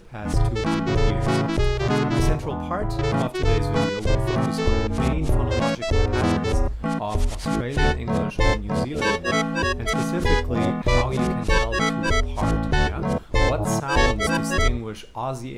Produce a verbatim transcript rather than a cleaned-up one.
past two years. The central part of today's video will focus on the main phonological patterns of Australian English or New Zealand English, and specifically how you can tell the two apart. Yeah? What sounds distinguish Aussie